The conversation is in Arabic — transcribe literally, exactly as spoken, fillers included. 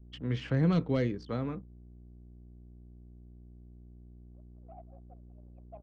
مش فاهمها كويس، فاهمة؟